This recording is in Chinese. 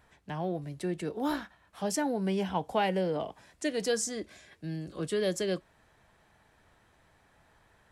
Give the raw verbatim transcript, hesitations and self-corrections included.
然后我们就会觉得哇，好像我们也好快乐哦。这个就是嗯，我觉得这个